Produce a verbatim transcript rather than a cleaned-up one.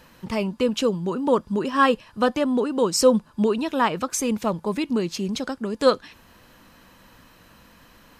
thành tiêm chủng mũi một, mũi hai và tiêm mũi bổ sung, mũi nhắc lại vaccine phòng covid mười chín cho các đối tượng